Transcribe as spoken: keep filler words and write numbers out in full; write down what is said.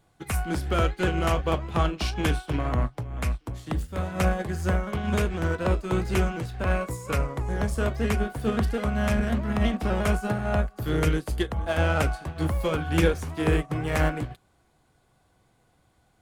Nisbeten aber puncht nicht mal. Schiefer Gesang wird mit Autotune nicht besser. Ich hab die Befürchtung, einen Brain versagt. Fühl dich geehrt, du verlierst gegen Annie.